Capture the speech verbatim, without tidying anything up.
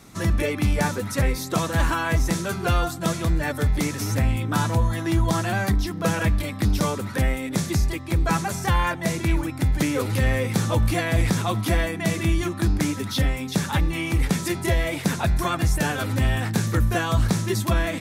Baby, have a taste, all the highs and the lows. No, you'll never be the same. I don't really wanna hurt you, but I can't control the pain. If you're sticking by my side, maybe we could be okay. Okay, okay, maybe you could be the change I need today. I promise that I've never felt this way